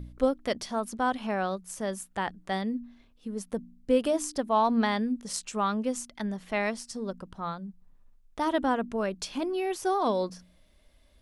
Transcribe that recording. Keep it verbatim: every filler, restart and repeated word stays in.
book that tells about Harold says that then he was the biggest of all men, the strongest and the fairest to look upon. That about a boy ten years old.